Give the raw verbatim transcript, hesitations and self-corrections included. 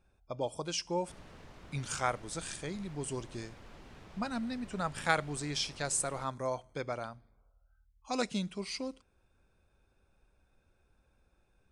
و با خودش گفت این خربوزه خیلی بزرگه، منم نمیتونم خربوزه شکسته رو همراه ببرم. حالا که اینطور شد